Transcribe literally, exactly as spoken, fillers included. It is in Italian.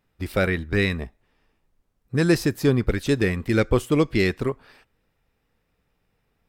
di fare il bene. Nelle sezioni precedenti l'Apostolo Pietro